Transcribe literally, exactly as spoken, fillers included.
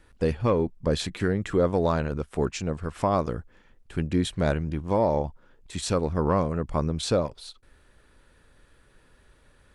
They hope, by securing to Evelina the fortune of her father, to induce Madame Duval to settle her own upon themselves.